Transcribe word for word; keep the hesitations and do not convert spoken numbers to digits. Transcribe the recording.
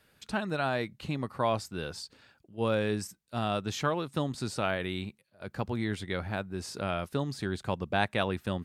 The time that I came across this was uh, the Charlotte Film Society a couple years ago had this uh, film series called the Back Alley Film